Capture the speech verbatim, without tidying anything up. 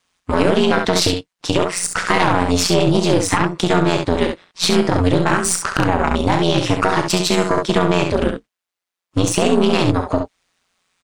最寄りの都市、キロフスクからは西へ にじゅうさんキロメートル、州都ムルマンスクからは南へ ひゃくはちじゅうごキロメートル。にせんにねんの国